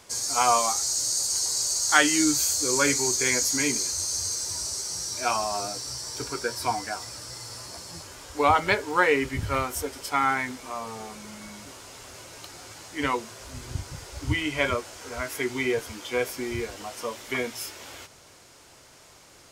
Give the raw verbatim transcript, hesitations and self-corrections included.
uh, I used the label Dance Mania uh, to put that song out. Well, I met Ray because at the time, um, you know, we had a, I say we as in Jesse and myself, Vince,